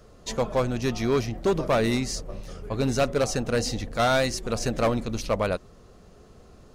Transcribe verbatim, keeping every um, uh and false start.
que ocorre no dia de hoje em todo o país, organizado pelas centrais sindicais, pela Central Única dos Trabalhadores.